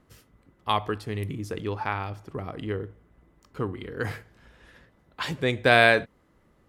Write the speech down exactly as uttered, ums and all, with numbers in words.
opportunities that you'll have throughout your career. I think that